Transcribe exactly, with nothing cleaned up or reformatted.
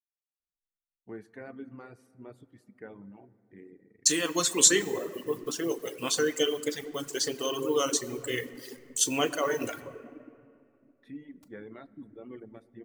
pues cada vez más, más sofisticado, ¿no? Eh, Sí, algo exclusivo, algo exclusivo, pero no se dedica a algo que se encuentre así en todos los lugares, sino que su marca venda. sí, y además pues dándole más tiempo